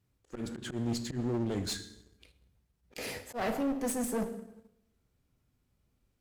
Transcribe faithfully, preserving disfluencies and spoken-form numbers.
difference between these two rulings? So I think this is a